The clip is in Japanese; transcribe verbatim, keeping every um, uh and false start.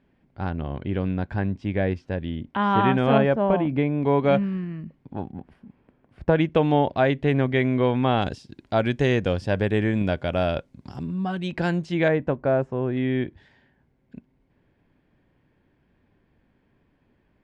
あのいろんな勘違いしたりしてるのはやっぱり言語が、うん、ふたりとも相手の言語をまあある程度喋れるんだからあんまり勘違いとかそういう